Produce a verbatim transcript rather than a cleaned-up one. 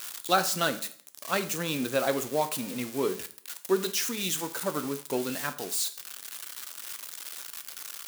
Last night, I dreamed that I was walking in a wood, where the trees were covered with golden apples.